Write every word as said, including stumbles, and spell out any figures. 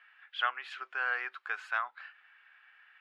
Já o Ministro da Educação